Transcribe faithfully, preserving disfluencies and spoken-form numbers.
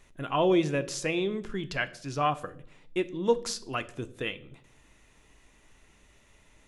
And always that same pretext is offered. It looks like the thing.